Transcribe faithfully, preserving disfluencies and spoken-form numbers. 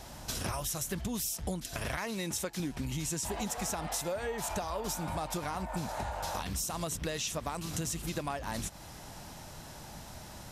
Raus aus dem Bus und rein ins Vergnügen, hieß es für insgesamt zwölftausend Maturanten. Beim Summer Splash verwandelte sich wieder mal ein